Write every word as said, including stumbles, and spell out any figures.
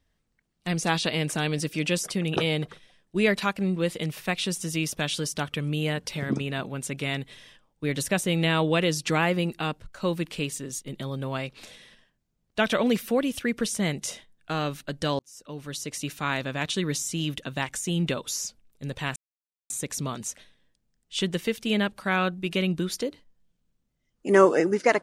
I'm Sasha Ann Simons. If you're just tuning in, we are talking with infectious disease specialist Doctor Mia Taormina once again. We are discussing now what is driving up COVID cases in Illinois. Doctor, only forty-three percent of adults over sixty-five have actually received a vaccine dose in the past six months. Should the fifty and up crowd be getting boosted? You know, we've got to